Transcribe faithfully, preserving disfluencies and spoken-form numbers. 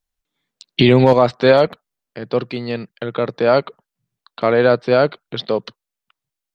Irungo Gazteak, etorkinen elkarteak, kaleratzeak, stop.